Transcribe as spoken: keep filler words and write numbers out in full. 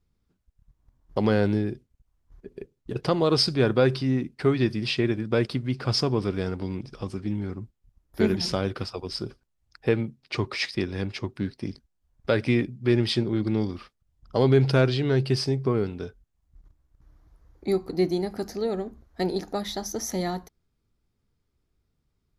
Ama yani ya tam arası bir yer. Belki köy de değil, şehir de değil. Belki bir kasabadır yani bunun adı bilmiyorum. Hı Böyle bir hı. sahil kasabası. Hem çok küçük değil hem çok büyük değil. Belki benim için uygun olur. Ama benim tercihim yani kesinlikle o yönde. Yok, dediğine katılıyorum. Hani ilk başta aslında seyahat